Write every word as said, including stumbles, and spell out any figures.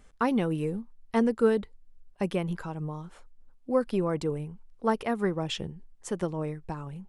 I know you, and the good," again he caught him off, "work you are doing, like every Russian," said the lawyer, bowing.